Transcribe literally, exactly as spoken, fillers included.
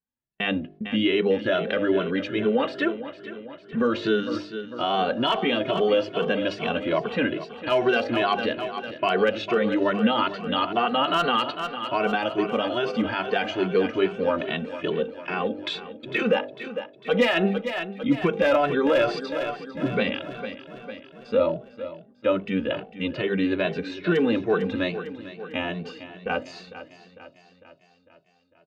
and be able to have everyone reach me who wants to, versus uh, not being on the couple list, but then missing out on a few opportunities. However, that's going to be opt-in. By registering, you are not, not, not, not, not, not automatically put on a list. You have to actually go to a form and fill it out to do that. Again, you put that on your list, you're banned. So, don't do that. The integrity of the event is extremely important to me, and that's